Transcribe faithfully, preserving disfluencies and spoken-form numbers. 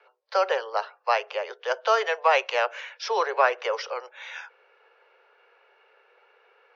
todella vaikea juttu. Ja toinen vaikea, suuri vaikeus on